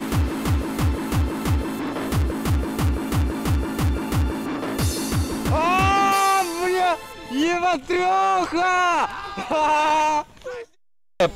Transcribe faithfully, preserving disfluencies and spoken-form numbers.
А, бля, ебатрёха!